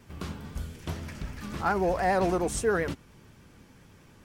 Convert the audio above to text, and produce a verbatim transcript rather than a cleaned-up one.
I will add a little Syrian